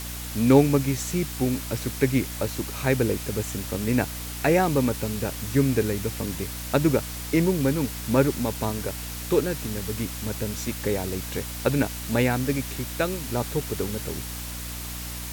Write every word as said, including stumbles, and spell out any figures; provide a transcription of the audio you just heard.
ꯅꯣꯡꯃꯒꯤ ꯁꯤ ꯄꯨꯡ ꯑꯁꯨꯛꯇꯒꯤ ꯑꯁꯨꯛ ꯍꯥꯏꯕ ꯂꯩꯇꯕ ꯁꯤꯟꯐꯝꯅꯤꯅ ꯑꯌꯥꯝꯕ ꯃꯇꯝꯗ ꯌꯨꯝꯗ ꯂꯩꯕ ꯐꯪꯗꯦ ꯑꯗꯨꯒ ꯏꯃꯨꯡ ꯃꯅꯨꯡ ꯃꯔꯨꯞ ꯃꯄꯥꯡꯒ ꯇꯣꯠꯅ ꯇꯤꯟꯅꯕꯒꯤ ꯃꯇꯝꯁꯤ ꯀꯌꯥ ꯂꯩꯇ꯭ꯔꯦ ꯑꯗꯨꯅ ꯃꯌꯥꯝꯗꯒꯤ ꯈꯤꯇꯪ ꯂꯥꯞꯊꯣꯛꯄꯗꯧꯅ ꯇꯧꯏ꯫